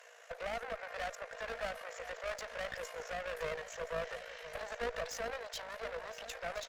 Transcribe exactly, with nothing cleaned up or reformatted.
Glavnog gradskog trga koji se također prekrasno zove Venac slobode. Elizabeta Arsionović i Mirjana Mikić u današnjem